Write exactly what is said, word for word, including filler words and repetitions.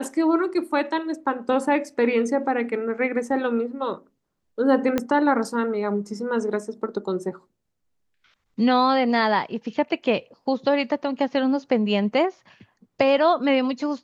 qué bueno que fue tan espantosa experiencia para que no regrese a lo mismo. O sea, tienes toda la razón, amiga. Muchísimas gracias por tu consejo. No, de nada. Y fíjate que justo ahorita tengo que hacer unos pendientes, pero me dio mucho gusto